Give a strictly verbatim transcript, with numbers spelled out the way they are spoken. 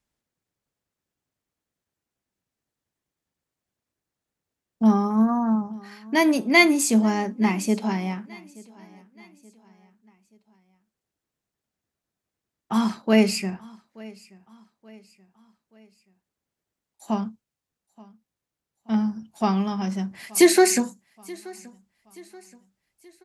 哦，那你那你喜欢哪些团呀？哦，我也是。黄嗯，黄了好像。其实说实